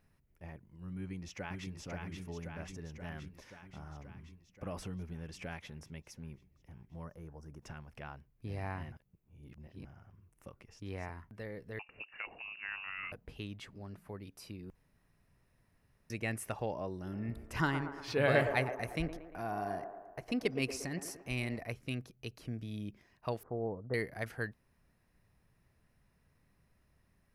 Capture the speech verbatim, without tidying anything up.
at removing distractions, distractions so I can be fully invested in them, um, but also removing the distractions makes me more able to get time with God. Yeah. And, and um, focused. Yeah. So. There, there. Page one forty-two. Against the whole alone time. Sure. But I, I think, uh, I think it makes sense, and I think it can be helpful. There, I've heard.